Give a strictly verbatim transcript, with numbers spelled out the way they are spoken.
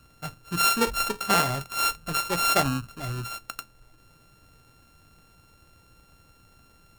as she flipped the card as the song played.